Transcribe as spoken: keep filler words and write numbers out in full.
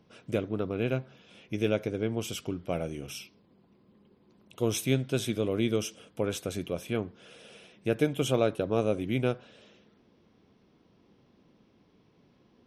de alguna manera, y de la que debemos exculpar a Dios. Conscientes y doloridos por esta situación, y atentos a la llamada divina,